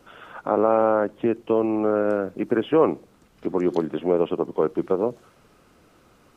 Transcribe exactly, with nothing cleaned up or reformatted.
αλλά και των ε, υπηρεσιών του Υπουργείου Πολιτισμού εδώ στο τοπικό επίπεδο.